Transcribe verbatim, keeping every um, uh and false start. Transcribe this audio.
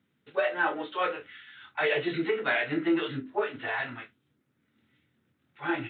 wet now, it won't start. I, I just didn't think about it. I didn't think it was important, Dad. I'm like, Brian,